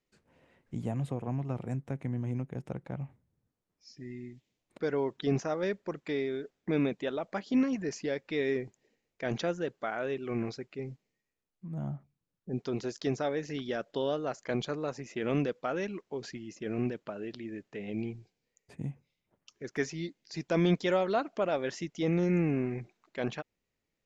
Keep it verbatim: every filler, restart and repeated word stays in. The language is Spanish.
Y ya nos ahorramos la renta, que me imagino que va a estar caro. Sí, pero quién sabe porque me metí a la página y decía que canchas de pádel o no sé qué. No. Entonces, quién sabe si ya todas las canchas las hicieron de pádel o si hicieron de pádel y de tenis. Sí. Es que sí, sí también quiero hablar para ver si tienen cancha